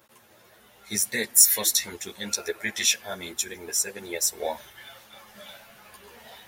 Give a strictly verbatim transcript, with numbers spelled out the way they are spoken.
His debts forced him to enter the British Army during the Seven Years' War.